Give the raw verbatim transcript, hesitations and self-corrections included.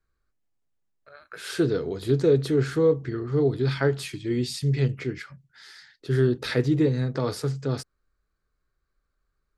是的，我觉得就是说，比如说，我觉得还是取决于芯片制成，就是台积电现在到三到